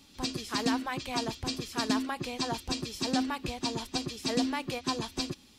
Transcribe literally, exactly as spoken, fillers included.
panties. I love my kid. I love panties. I love my kid. I love panties. I love my kid. I love panties. I love my kid. I love panties.